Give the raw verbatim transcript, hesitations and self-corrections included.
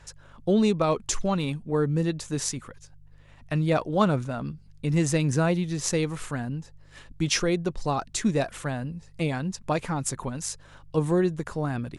only about twenty were admitted to the secret, and yet one of them, in his anxiety to save a friend, betrayed the plot to that friend and, by consequence, averted the calamity.